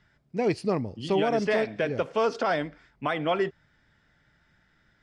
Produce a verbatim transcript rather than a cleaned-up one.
No, it's normal. So you what understand I'm that yeah. the first time my knowledge